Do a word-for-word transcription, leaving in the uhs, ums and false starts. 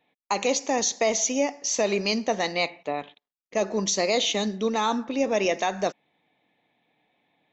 Aquesta espècie s'alimenta de nèctar, que aconsegueixen d'una àmplia varietat de flors.